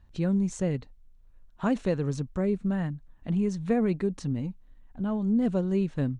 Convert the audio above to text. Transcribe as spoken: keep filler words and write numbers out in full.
He only said, "Highfeather is a brave man, and he is very good to me, and I will never leave him."